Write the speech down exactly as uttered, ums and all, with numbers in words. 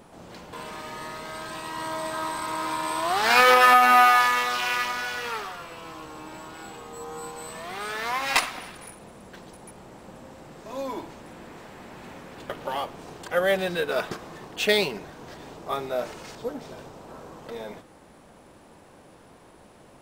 Ooh, a problem. I ran into the chain on the swing set and